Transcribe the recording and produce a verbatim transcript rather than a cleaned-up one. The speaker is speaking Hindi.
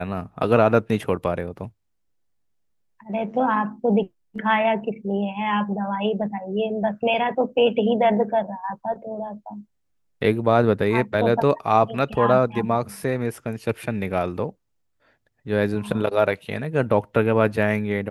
है ना, अगर आदत नहीं छोड़ पा रहे हो तो। अरे तो आपको दिखाया किस लिए है? आप दवाई बताइए। बस मेरा तो पेट ही दर्द कर रहा था थोड़ा सा। एक बात बताइए, आपको पहले तो पता आप नहीं ना क्या थोड़ा क्या दिमाग हो। से मिसकंसेप्शन निकाल दो, जो एजम्पशन हाँ। लगा रखी है ना कि डॉक्टर के पास जाएंगे,